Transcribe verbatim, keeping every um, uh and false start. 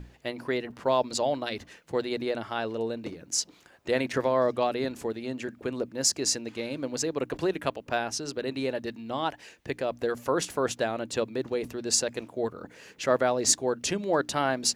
and created problems all night for the Indiana High Little Indians. Danny Trevorrow got in for the injured Quinn Lipniscus in the game and was able to complete a couple passes, but Indiana did not pick up their first first down until midway through the second quarter. Char Valley scored two more times